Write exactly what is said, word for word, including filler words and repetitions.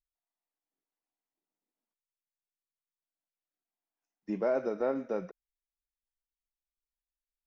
دي بقى ده ده ده, ده